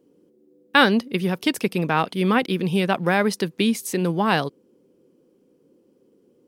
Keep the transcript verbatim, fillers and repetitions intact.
And, if you have kids kicking about, you might even hear that rarest of beasts in the wild.